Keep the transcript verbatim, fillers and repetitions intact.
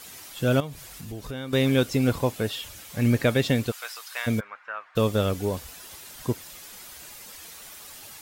שלום, ברוכים הבאים ליוצאים לחופש. אני מקווה שאני תופס אתכם במצב טוב ורגוע.